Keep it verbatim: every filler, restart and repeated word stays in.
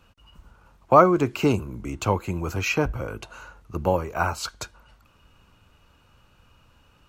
"Why would a king be talking with a shepherd?" the boy asked.